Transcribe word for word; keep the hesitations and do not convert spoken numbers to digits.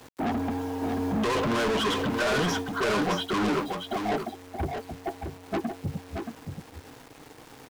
Dos nuevos hospitales fueron construidos. construidos.